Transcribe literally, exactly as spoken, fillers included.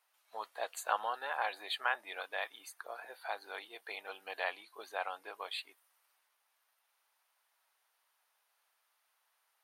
مدت زمان ارزشمندی را در ایستگاه فضایی بین المللی گذرانده باشید.